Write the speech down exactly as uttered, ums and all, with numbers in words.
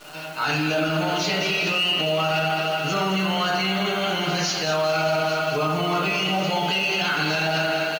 علمه شديد القوى ذو مرة فاستوى وهو بالأفق الأعلى